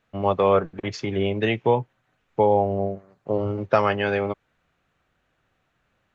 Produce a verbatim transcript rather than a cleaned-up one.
un motor bicilíndrico con un tamaño de uno